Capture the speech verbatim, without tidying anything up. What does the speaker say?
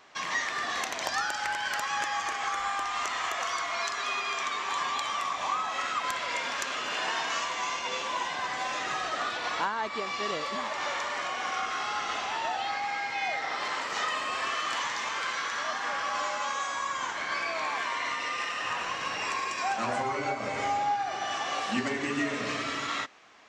Ah, I can't fit it. Now for eleven, you may begin.